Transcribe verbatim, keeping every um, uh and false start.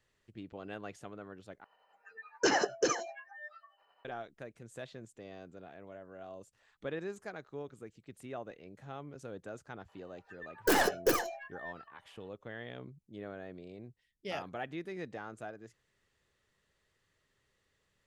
people, and then like some of them are just like put out like concession stands and and whatever else. But it is kind of cool because like you could see all the income, so it does kind of feel like you're like running your own actual aquarium. You know what I mean? Yeah. Um, but I do think the downside of this